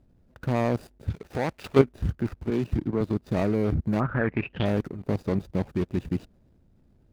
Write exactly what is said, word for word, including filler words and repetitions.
Podcast Fortschritt, Gespräche über soziale Nachhaltigkeit und was sonst noch wirklich wichtig ist.